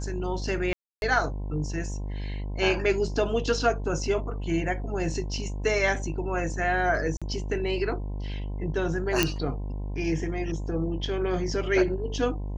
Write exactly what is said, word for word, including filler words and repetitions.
no se ve alterado. Entonces, eh, me gustó mucho su actuación porque era como ese chiste, así como esa, ese chiste negro. Entonces me gustó. Ese me gustó mucho, lo hizo reír mucho.